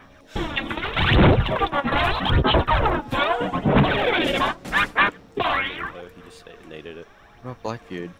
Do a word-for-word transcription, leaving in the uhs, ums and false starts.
Oh, he just detonated it. What about Blackbeard?